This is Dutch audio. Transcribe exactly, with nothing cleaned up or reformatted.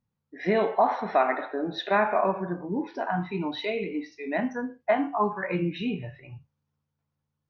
Veel afgevaardigden spraken over de behoefte aan financiële instrumenten en over energieheffing.